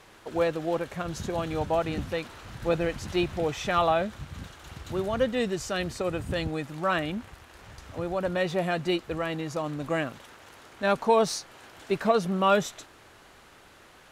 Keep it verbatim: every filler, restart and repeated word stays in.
where the water comes to on your body and think whether it's deep or shallow. We want to do the same sort of thing with rain. We want to measure how deep the rain is on the ground. Now, of course, because most